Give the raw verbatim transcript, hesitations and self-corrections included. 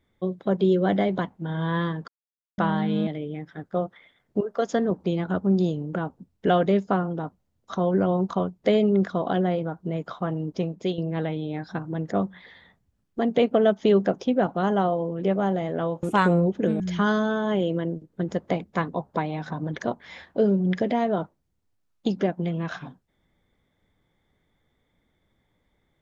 ก็พอดีว่าได้บัตรมาไปอือะไรมเงี้ยค่ะก็อุ๊ยก็สนุกดีนะคะคุณหญิงแบบเราได้ฟังแบบเขาร้องเขาเต้นเขาอะไรแบบในคอนจริงๆอะไรอย่างเงี้ยค่ะมันก็มันเป็นคนละฟิลกับที่แบบว่าเราเรียกว่าอะไรเรา ฟัง YouTube หรืออืมใช่มันมันจะแตกต่างออกไปอะค่ะมันก็เออมันก็ได้แบบอีกแบบหนึ่งอะค่ะ